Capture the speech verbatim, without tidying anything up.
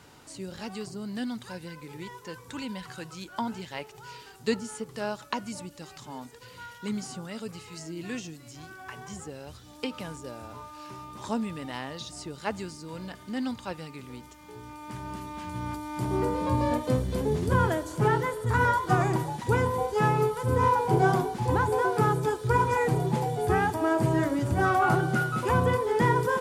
Sur Radio Zone quatre-vingt-treize virgule huit, tous les mercredis en direct, de dix-sept heures à dix-huit heures trente. L'émission est rediffusée le jeudi à dix heures et quinze heures. Remue Ménage sur Radio Zone quatre-vingt-treize virgule huit.